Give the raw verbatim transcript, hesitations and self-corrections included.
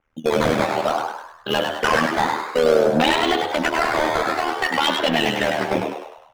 लगता है मैं बात करने लग जाता हूँ।